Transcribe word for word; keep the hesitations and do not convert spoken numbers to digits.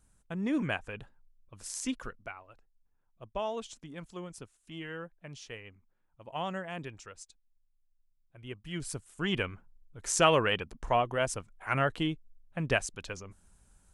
A new method of secret ballot abolished the influence of fear and shame, of honor and interest, and the abuse of freedom accelerated the progress of anarchy and despotism.